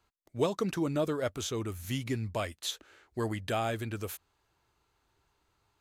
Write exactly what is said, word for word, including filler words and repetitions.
Welcome to another episode of Vegan Bites, where we dive into the